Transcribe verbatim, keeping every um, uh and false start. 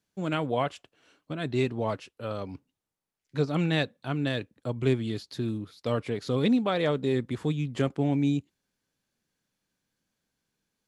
when I watched, when I did watch, um, because I'm not, I'm not oblivious to Star Trek. So anybody out there, before you jump on me,